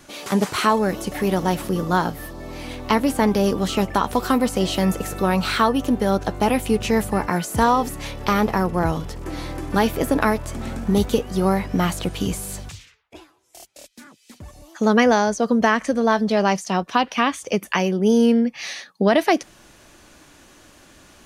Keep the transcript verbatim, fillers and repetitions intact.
and the power to create a life we love. Every Sunday, we'll share thoughtful conversations exploring how we can build a better future for ourselves and our world. Life is an art. Make it your masterpiece. Hello, my loves. Welcome back to the Lavender Lifestyle Podcast. It's Eileen. What if I... T-